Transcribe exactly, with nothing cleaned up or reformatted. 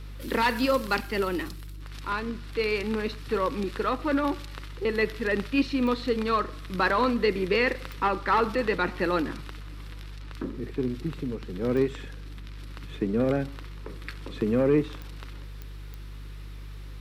Radio Barcelona. Ante nuestro micrófono, el excelentísimo señor Barón de Viver, alcalde de Barcelona. Excelentísimos señores, señora, señores,